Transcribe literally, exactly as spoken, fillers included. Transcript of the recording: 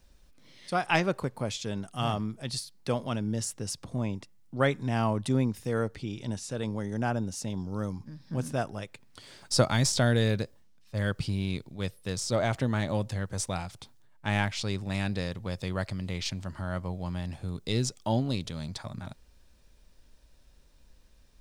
So I, I have a quick question. Um, I just don't want to miss this point. Right now, doing therapy in a setting where you're not in the same room, mm-hmm. what's that like? So I started therapy with this. So after my old therapist left, I actually landed with a recommendation from her of a woman who is only doing telemed-